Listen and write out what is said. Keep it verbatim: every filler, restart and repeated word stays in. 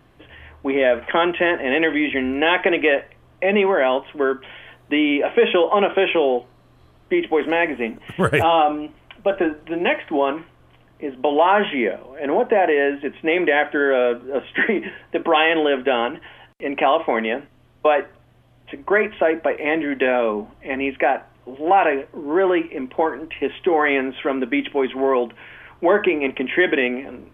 We have content and interviews you're not going to get anywhere else. We're the official, unofficial Beach Boys magazine. Right. Um, but the, the next one is Bellagio. And what that is, it's named after a, a street that Brian lived on in California. But it's a great site by Andrew Doe, and he's got a lot of really important historians from the Beach Boys world working and contributing. And